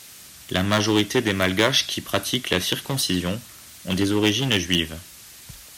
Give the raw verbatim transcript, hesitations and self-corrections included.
La majorité des Malgaches qui pratiquent la circoncision ont des origines juives.